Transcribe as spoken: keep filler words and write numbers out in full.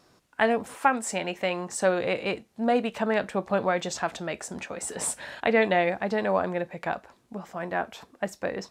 I don't fancy anything, so it, it may be coming up to a point where I just have to make some choices. I don't know. I don't know what I'm going to pick up. We'll find out, I suppose.